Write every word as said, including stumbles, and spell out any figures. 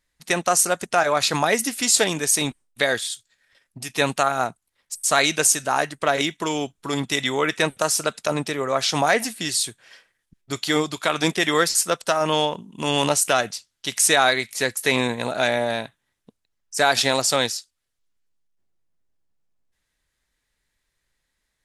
tentar se adaptar. Eu acho mais difícil ainda esse inverso, de tentar sair da cidade para ir pro, pro interior e tentar se adaptar no interior. Eu acho mais difícil do que o do cara do interior se adaptar no, no- na cidade. O que que você acha, que você tem, é, você acha em relação a isso?